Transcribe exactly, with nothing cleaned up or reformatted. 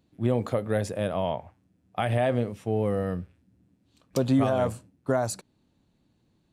We don't cut grass at all. I haven't for... But do you probably, have grass?